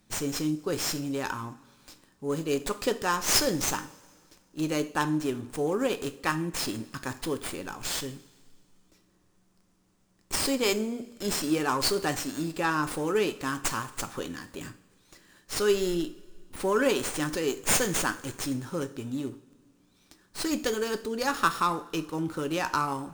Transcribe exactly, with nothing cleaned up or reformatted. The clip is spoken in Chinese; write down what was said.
先生过身了后，有迄个作曲家顺赏，伊来担任佛瑞的钢琴啊，甲作曲老师。虽然伊是伊的老师，但是伊甲佛瑞敢差十岁那点，所以佛瑞是诚做顺赏的真好的朋友。所以到了除了学校的功课了后，